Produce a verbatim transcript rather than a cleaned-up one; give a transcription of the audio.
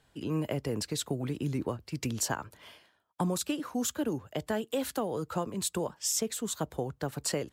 af danske skoleelever, de deltager. Og måske husker du, at der i efteråret kom en stor sexhusrapport, der fortalte